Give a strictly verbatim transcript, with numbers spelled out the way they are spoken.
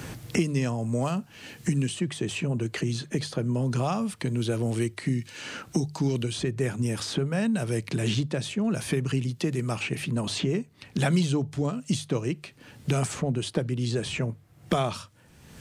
et néanmoins une succession de crises extrêmement graves que nous avons vécues au cours de ces dernières semaines avec l'agitation, la fébrilité des marchés financiers, la mise au point historique d'un fonds de stabilisation par